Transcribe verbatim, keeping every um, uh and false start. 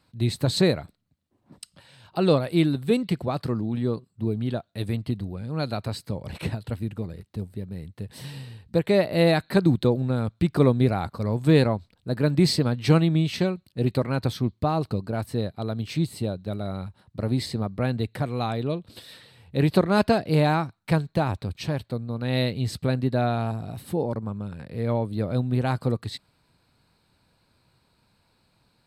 di stasera. Allora, il ventiquattro luglio duemilaventidue è una data storica, tra virgolette ovviamente, perché è accaduto un piccolo miracolo, ovvero la grandissima Joni Mitchell è ritornata sul palco grazie all'amicizia della bravissima Brandi Carlile, è ritornata e ha cantato. Certo, non è in splendida forma, ma è ovvio, è un miracolo che si